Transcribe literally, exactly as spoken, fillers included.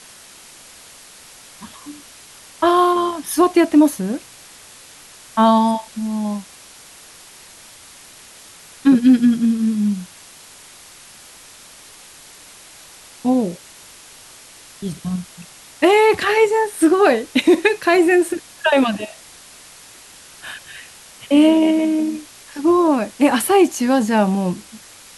ああ、座ってやってます？ああ。うんうんうんうんうんうん。おお。いいじゃん。ええ、改善すごい。改善するくらいまで。ええ、すごい。え、朝一はじゃあもう